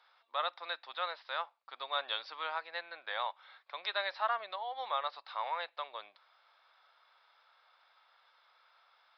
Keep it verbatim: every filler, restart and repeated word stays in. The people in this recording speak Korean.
마라톤에 도전했어요. 그동안 연습을 하긴 했는데요. 경기장에 사람이 너무 많아서 당황했던 건